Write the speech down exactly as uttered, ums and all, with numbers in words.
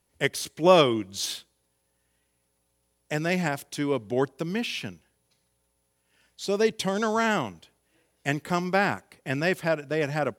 explodes, and they have to abort the mission. So they turn around and come back. And they've had they had had a